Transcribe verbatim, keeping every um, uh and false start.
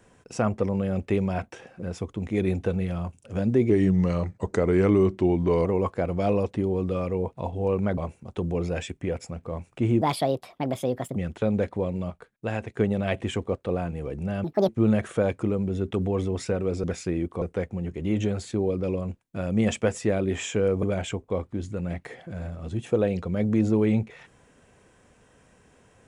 Számtalan olyan témát szoktunk érinteni a vendégeimmel, akár a jelölt oldalról, akár a vállalati oldalról, ahol meg a, a toborzási piacnak a kihívásait megbeszéljük azt, milyen trendek vannak, lehet-e könnyen í té-sokat találni, vagy nem. Hogy ülnek fel különböző toborzó szervezet, beszéljük a tech mondjuk egy agency oldalon, milyen speciális kihívásokkal küzdenek az ügyfeleink, a megbízóink.